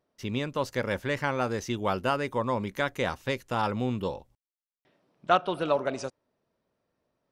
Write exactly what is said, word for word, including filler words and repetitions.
cimientos que reflejan la desigualdad económica que afecta al mundo. Datos de la Organización